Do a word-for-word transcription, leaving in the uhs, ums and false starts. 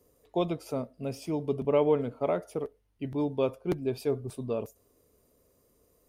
Кодекса носил бы добровольный характер и был бы открыт для всех государств.